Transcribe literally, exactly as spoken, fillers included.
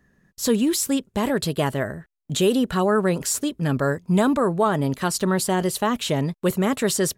so you sleep better together. J D Power ranks Sleep Number number one in customer satisfaction with mattresses